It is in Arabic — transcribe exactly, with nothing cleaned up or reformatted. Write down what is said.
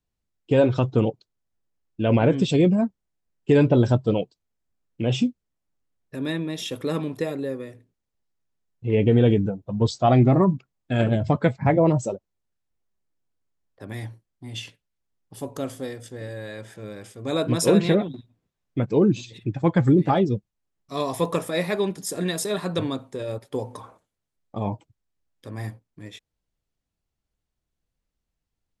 كده انا خدت نقطه. لو ما امم. عرفتش اجيبها، كده انت اللي خدت نقطه. ماشي. تمام ماشي، شكلها ممتعة اللعبة يعني. هي جميله جدا. طب بص تعالى نجرب. آه، فكر في حاجه وانا هسالك. تمام ماشي. افكر في في في في بلد ما مثلا تقولش يعني بقى، ولا؟ ما تقولش، ماشي. انت فكر في اللي انت ماشي. عايزه. اه افكر في اي حاجة وانت تسألني اسئلة لحد ما ت- تتوقع. اه. تمام ماشي.